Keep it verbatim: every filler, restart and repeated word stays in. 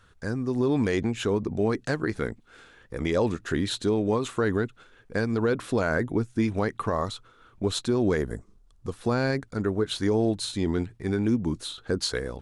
And the little maiden showed the boy everything, and the elder tree still was fragrant, and the red flag with the white cross was still waving, the flag under which the old seamen in the new booths had sailed.